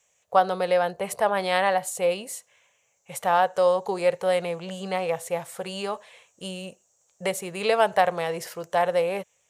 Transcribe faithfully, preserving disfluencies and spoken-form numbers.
Cuando me levanté esta mañana a las seis, estaba todo cubierto de neblina y hacía frío y decidí levantarme a disfrutar de eso.